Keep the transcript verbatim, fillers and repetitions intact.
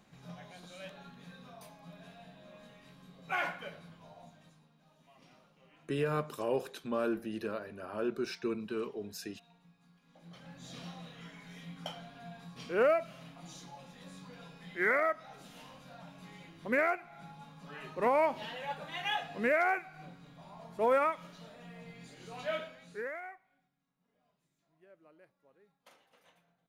Bea braucht mal wieder eine halbe Stunde, um sich... Yep. Yep. Kom igen! Bra! Kom igen! Så ja! Yep. Jävla lätt var det.